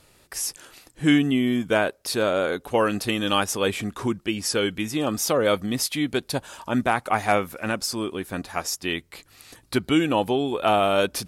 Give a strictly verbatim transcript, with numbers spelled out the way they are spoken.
Who knew that uh, quarantine and isolation could be so busy? I'm sorry I've missed you, but uh, I'm back. I have an absolutely fantastic debut novel uh, to